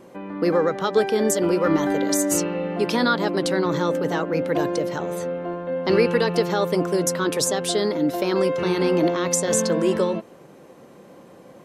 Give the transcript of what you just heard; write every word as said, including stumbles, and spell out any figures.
We were Republicans and we were Methodists. You cannot have maternal health without reproductive health. And reproductive health includes contraception and family planning and access to legal,